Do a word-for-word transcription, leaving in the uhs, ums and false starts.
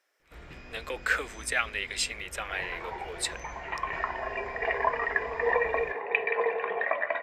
能够克服这样的一个心理障碍的一个过程。